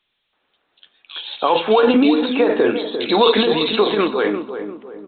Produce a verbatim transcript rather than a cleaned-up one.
ɣef wallen-is mi yettkateb, iwakken ad yeslu timẓin.